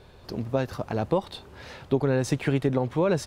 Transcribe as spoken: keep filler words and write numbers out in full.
On ne peut pas être à la porte. Donc on a la sécurité de l'emploi, la